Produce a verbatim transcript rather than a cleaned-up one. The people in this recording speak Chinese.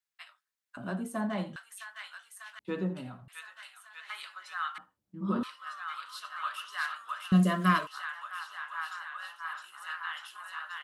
等到第三代，第三代，第三代绝对没有，绝对没有，它也会像，如果我是这样，我是这样，大家那。